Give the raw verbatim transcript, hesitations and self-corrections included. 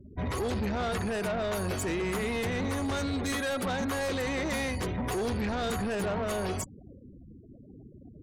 उभ्या घराचे मंदिर बनले, उभ्या घराचे